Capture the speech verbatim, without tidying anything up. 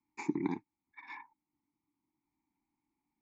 ですよね。